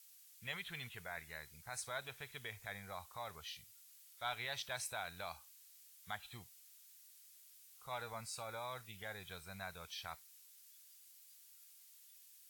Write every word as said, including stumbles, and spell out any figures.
نمیتونیم که برگردیم، پس باید به فکر بهترین راهکار باشیم. بقیهش دست الله. مکتوب. کاروان سالار دیگر اجازه نداد شب